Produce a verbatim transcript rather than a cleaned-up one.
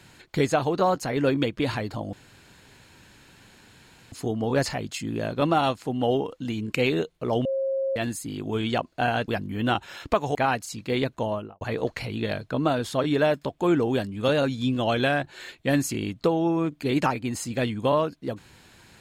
其實好多仔女未必係同父母一齊住嘅，咁啊父母年紀老，有陣時會入誒、呃、人院啊，不過好梗係自己一個留喺屋企嘅，咁啊所以咧獨居老人如果有意外咧，有陣時都幾大件事㗎。如果有